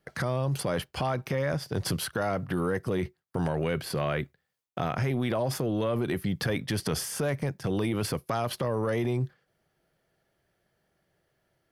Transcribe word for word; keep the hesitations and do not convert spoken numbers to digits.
com slash podcast and subscribe directly from our website. Uh, hey, we'd also love it if you take just a second to leave us a five-star rating